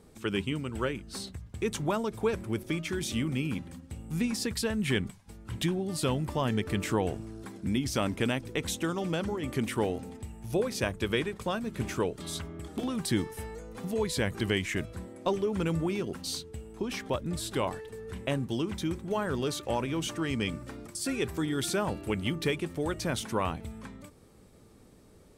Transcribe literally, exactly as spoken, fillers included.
for the human race. It's well equipped with features you need. V six engine, dual zone climate control, Nissan Connect external memory control, voice activated climate controls, Bluetooth, voice activation, aluminum wheels, push button start, and Bluetooth wireless audio streaming. See it for yourself when you take it for a test drive.